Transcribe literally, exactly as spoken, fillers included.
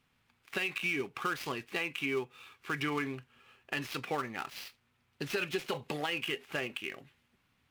thank you, personally, thank you for doing and supporting us. Instead of just a blanket thank you.